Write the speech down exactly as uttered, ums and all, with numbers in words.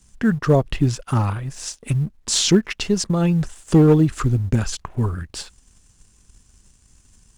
Peter dropped his eyes and searched his mind thoroughly for the best words.